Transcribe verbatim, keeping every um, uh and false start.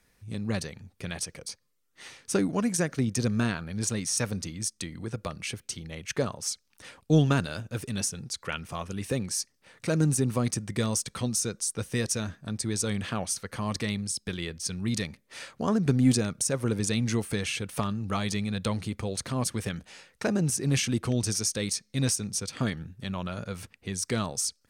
in Redding, Connecticut. So what exactly did a man in his late seventies do with a bunch of teenage girls? All manner of innocent, grandfatherly things. Clemens invited the girls to concerts, the theatre, and to his own house for card games, billiards, and reading. While in Bermuda, several of his angelfish had fun riding in a donkey-pulled cart with him. Clemens initially called his estate Innocence at Home in honour of his girls.